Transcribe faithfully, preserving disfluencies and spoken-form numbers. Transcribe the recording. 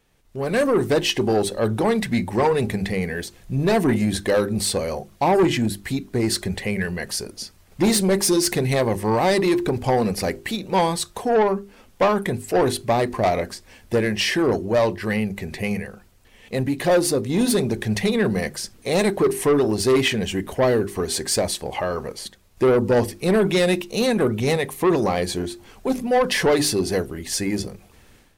Whenever vegetables are going to be grown in containers, never use garden soil. Always use peat-based container mixes. These mixes can have a variety of components like peat moss, coir, bark, and forest byproducts that ensure a well-drained container. And because of using the container mix, adequate fertilization is required for a successful harvest. There are both inorganic and organic fertilizers with more choices every season.